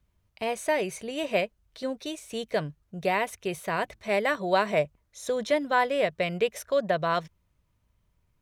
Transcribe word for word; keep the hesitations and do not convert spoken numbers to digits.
ऐसा इसलिए है क्योंकि सीकम, गैस के साथ फैला हुआ है, सूजन वाले अपेंडिक्स को दबाव